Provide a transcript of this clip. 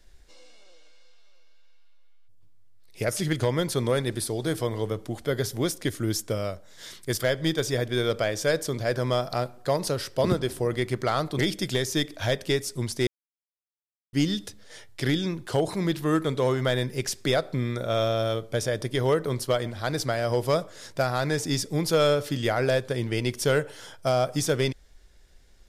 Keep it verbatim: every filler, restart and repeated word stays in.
Herzlich willkommen zur neuen Episode von Robert Buchbergers Wurstgeflüster. Es freut mich, dass ihr heute wieder dabei seid und heute haben wir eine ganz spannende Folge geplant und richtig lässig. Heute geht es ums Thema Wild, Grillen, Kochen mit Wild und da habe ich meinen Experten äh, beiseite geholt und zwar in Hannes Meyerhofer. Der Hannes ist unser Filialleiter in Wenigzell, äh, ist ein wenig